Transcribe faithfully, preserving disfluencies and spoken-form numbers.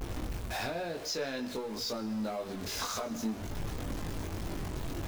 Ha-tt-an tuḍsa-nneɣ deg texxamt.